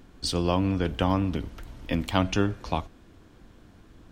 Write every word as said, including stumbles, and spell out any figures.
Along the dawn loop in counterclockwise.